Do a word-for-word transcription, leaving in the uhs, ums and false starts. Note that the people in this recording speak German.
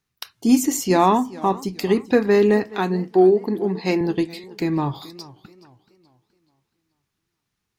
Dieses Jahr hat die Grippewelle einen Bogen um Henrik gemacht.